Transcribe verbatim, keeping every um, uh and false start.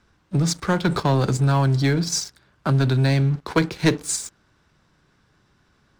This protocol is now in use under the name Quick Hits.